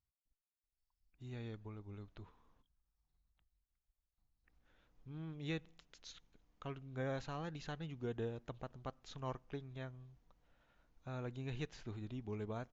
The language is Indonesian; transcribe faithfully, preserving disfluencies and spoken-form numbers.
Iya ya, boleh boleh tuh. Hmm, iya, kalau nggak salah di sana juga ada tempat-tempat snorkeling yang eh, lagi ngehits tuh, jadi boleh banget